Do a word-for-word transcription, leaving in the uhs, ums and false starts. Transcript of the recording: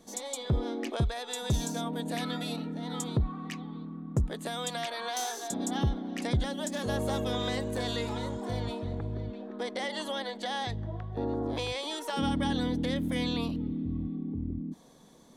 But baby, we just gon' pretend to be. Pretend we not in love. Take drugs because I suffer mentally. But they just wanna judge. Me and you solve our problems differently.